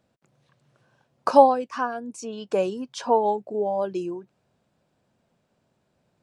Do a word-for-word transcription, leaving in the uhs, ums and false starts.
慨嘆自己錯過了